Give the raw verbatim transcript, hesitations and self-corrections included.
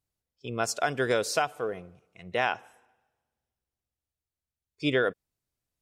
he must undergo suffering and death. Peter